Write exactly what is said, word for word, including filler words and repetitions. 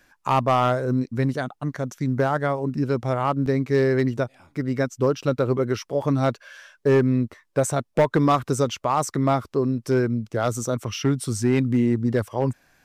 Aber ähm, wenn ich an Ann-Kathrin Berger und ihre Paraden denke, wenn ich da ja. wie ganz Deutschland darüber gesprochen hat, ähm, das hat Bock gemacht, das hat Spaß gemacht und ähm, ja, es ist einfach schön zu sehen, wie, wie der Frauen